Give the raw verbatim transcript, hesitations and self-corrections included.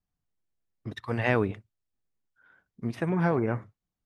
بتكون هاوي. بيسموها هاوية.